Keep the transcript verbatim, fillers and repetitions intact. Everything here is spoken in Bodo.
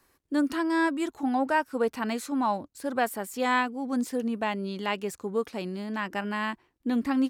नोंथाङा बिरखंआव गाखोबाय थानाय समाव सोरबा सासेआ गुबुन सोरनिबानि लागेजखौ बोख्लायनो नागारना नोंथांनि